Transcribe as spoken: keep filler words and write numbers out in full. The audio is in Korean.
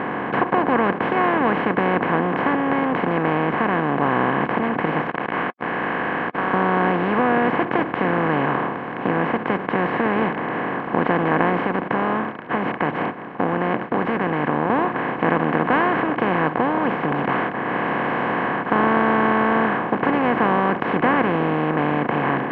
곡으로 티알워십의 변찾는 주님의 사랑과 찬양 드리셨습니다. 아, 이월 셋째 주예요. 이월 셋째 주 수요일 오전 열한 시부터 한 시까지 오늘 오직 은혜로 여러분들과 함께하고 있습니다. 아, 오프닝에서 기다림에 대한